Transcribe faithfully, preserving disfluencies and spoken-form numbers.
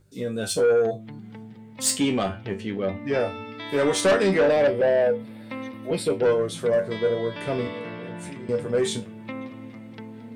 in this whole schema, if you will. Yeah. Yeah, we're starting to get a lot of uh, whistleblowers, for lack of a better word, coming and feeding information.